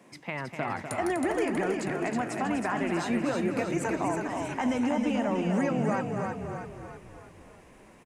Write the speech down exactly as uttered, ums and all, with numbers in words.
pants are. And they're really a go-to. And what's funny about it is you will. You'll get these at home, and then you'll be in a real rut.